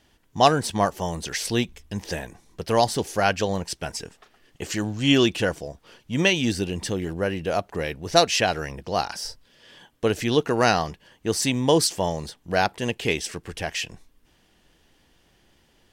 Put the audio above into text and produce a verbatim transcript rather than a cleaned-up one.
Modern smartphones are sleek and thin, but they're also fragile and expensive. If you're really careful, you may use it until you're ready to upgrade without shattering the glass. But if you look around, you'll see most phones wrapped in a case for protection.